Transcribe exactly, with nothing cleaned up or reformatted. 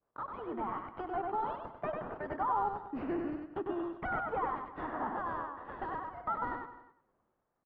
I'll pay you back. Get my point? Thanks for the gold. Gotcha!